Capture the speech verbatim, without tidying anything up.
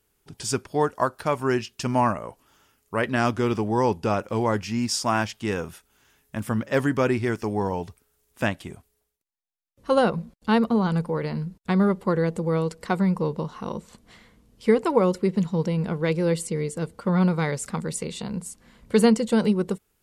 to support our coverage tomorrow. Right now, go to theworld.org slash give. And from everybody here at The World, thank you. Hello, I'm Alana Gordon. I'm a reporter at The World covering global health. Here at The World, we've been holding a regular series of coronavirus conversations, presented jointly with the